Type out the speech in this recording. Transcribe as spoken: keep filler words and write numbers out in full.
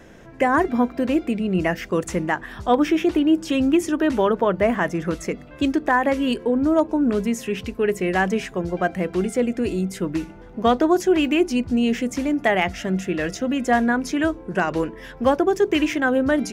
তার ভক্তদের তিনি নিরাশ করছেন না। অবশেষে তিনি চেঙ্গিস রূপে বড় পর্দায় হাজির হচ্ছেন। কিন্তু তার আগেই অন্যরকম নজির সৃষ্টি করেছে রাজেশ গঙ্গোপাধ্যায় পরিচালিত এই ছবি। গত বছর ঈদে জিৎ নিয়ে এসেছিলেন তার অ্যাকশন থ্রিলার ছবি, যার নাম ছিল রাবণ। গত বছর তিরিশে নভেম্বর